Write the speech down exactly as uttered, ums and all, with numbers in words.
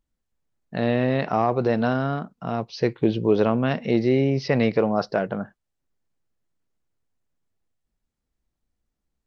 ए, आप देना। आपसे कुछ पूछ रहा हूँ मैं, इजी से नहीं करूंगा स्टार्ट में।